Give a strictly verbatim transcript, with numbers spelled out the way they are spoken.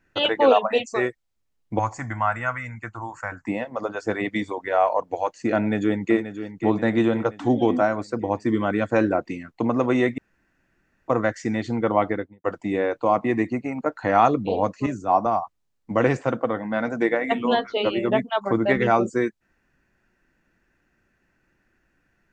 खतरे के बिल्कुल अलावा बिल्कुल। इनसे बहुत सी बीमारियां भी इनके थ्रू फैलती हैं, मतलब जैसे रेबीज हो गया और बहुत सी अन्य जो इनके बोलते हैं कि जो इनका थूक होता है उससे बहुत सी बीमारियां फैल जाती हैं। तो मतलब वही है कि पर वैक्सीनेशन करवा के रखनी पड़ती है। तो आप ये देखिए कि इनका ख्याल बहुत ही बिल्कुल ज्यादा बड़े स्तर पर रख मैंने तो देखा है कि रखना लोग कभी चाहिए, कभी रखना खुद पड़ता है के ख्याल बिल्कुल। से